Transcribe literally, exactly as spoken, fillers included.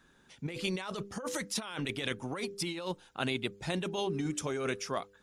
making now the perfect time to get a great deal on a dependable new Toyota truck.